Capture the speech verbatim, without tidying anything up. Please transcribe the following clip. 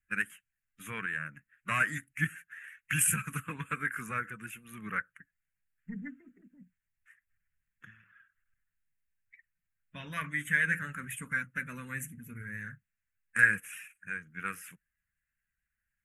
Direkt zor yani. Daha ilk gün bir saat olmadı kız arkadaşımızı bıraktık. Vallahi bu hikayede kanka biz çok hayatta kalamayız gibi duruyor ya. Evet. Evet biraz